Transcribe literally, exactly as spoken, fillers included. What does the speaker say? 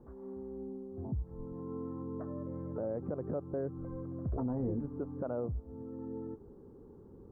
Sorry, I kind of cut there. Oh, no, yeah. Just, just kind of